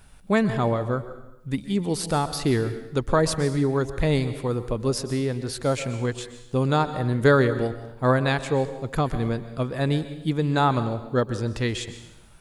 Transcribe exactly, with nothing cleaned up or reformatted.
When, however, the evil stops here, the price may be worth paying for the publicity and discussion which, though not an invariable, are a natural accompaniment of any, even nominal, representation.